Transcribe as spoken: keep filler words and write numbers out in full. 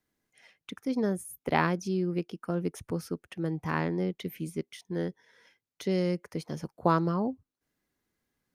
Czy ktoś nas zdradził w jakikolwiek sposób, czy mentalny, czy fizyczny, czy ktoś nas okłamał?